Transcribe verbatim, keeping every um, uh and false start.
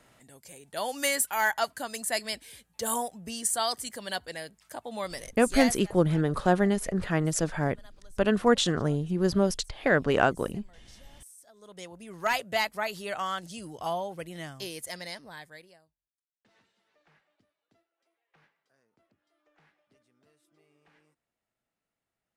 And okay, don't miss our upcoming segment, Don't Be Salty, coming up in a couple more minutes. No yes, prince equaled him in cleverness and kindness of heart, but unfortunately, he was most terribly ugly. Just a little bit. We'll be right back right here on You Already Know. It's M and M Live Radio.